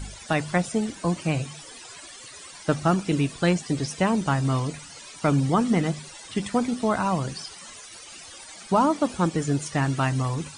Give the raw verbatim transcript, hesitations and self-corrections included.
by pressing OK. The pump can be placed into standby mode from one minute to twenty-four hours. While the pump is in standby mode,